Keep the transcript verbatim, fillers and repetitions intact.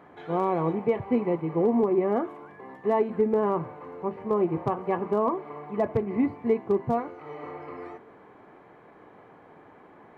Voilà, en liberté, il a des gros moyens. Là, il démarre. Franchement, il n'est pas regardant. Il appelle juste les copains.